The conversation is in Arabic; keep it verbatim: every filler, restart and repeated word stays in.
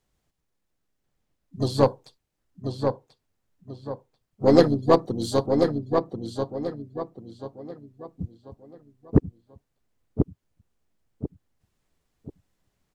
بالظبط بالظبط بالظبط بقول لك بالظبط بالظبط بقول لك بالظبط بالظبط بقول لك بالظبط بالظبط بقول لك بالظبط بالظبط بقول لك بالظبط بالظبط